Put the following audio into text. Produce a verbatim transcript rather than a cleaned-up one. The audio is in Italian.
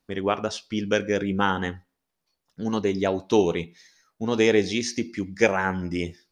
mi riguarda Spielberg rimane uno degli autori, uno dei registi più grandi